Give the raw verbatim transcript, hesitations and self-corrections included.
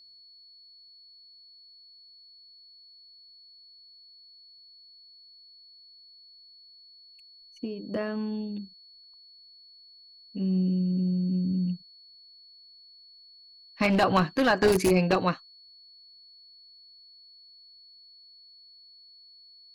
Chị đang ừm, hành động à? Tức là từ chị hành động à?